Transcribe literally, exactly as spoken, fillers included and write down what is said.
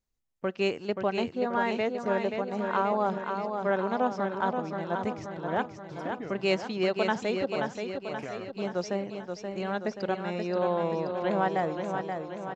Porque le pones crema de leche o le pones agua, agua, por alguna razón arruina la textura, porque es fideo con aceite, con aceite, con aceite, y entonces, entonces tiene una textura medio resbaladiza.